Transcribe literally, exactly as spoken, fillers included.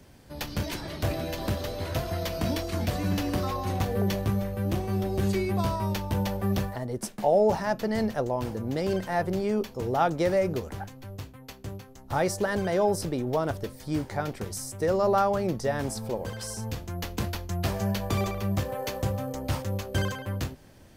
And it's all happening along the main avenue, Lagervegur. Iceland may also be one of the few countries still allowing dance floors.